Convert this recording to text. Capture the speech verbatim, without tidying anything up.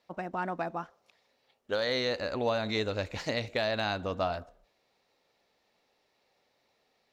Nopeampaa, nopeampaa. No ei, luojan kiitos, ehkä, ehkä enää tota, että